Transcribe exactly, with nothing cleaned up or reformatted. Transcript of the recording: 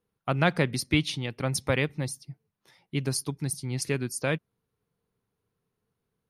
Однако обеспечение транспарентности и доступности не следует ставить